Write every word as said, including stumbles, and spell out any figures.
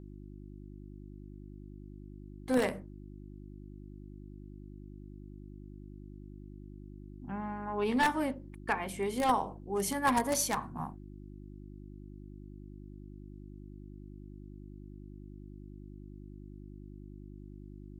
对，嗯，我应该会改学校，我现在还在想呢。